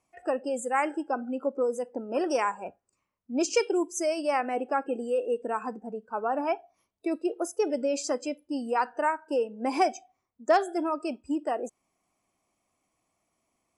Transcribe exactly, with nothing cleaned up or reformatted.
करके इजराइल की कंपनी को प्रोजेक्ट मिल गया है। निश्चित रूप से यह अमेरिका के लिए एक राहत भरी खबर है, क्योंकि उसके विदेश सचिव की यात्रा के महज दस दिनों के भीतर